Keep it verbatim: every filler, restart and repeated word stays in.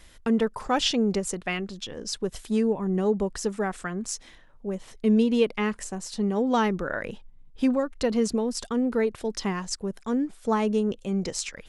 Under crushing disadvantages, with few or no books of reference, with immediate access to no library, he worked at his most ungrateful task with unflagging industry.